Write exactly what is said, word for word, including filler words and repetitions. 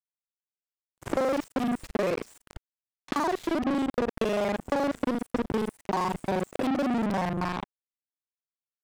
First things first, how should we prepare for face-to-face classes in the new normal?